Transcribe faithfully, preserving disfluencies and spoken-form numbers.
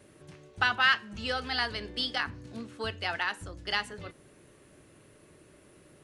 Papá, Dios me las bendiga. Un fuerte abrazo. Gracias por